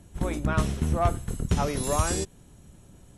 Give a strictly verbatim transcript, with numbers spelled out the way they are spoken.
before he mounts the truck, how he runs.